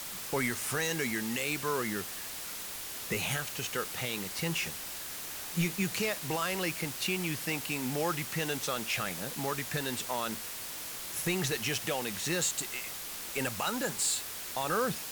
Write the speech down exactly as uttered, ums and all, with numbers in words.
or your friend or your neighbor or your, they have to start paying attention. You, you can't blindly continue thinking more dependence on China, more dependence on things that just don't exist in abundance on Earth.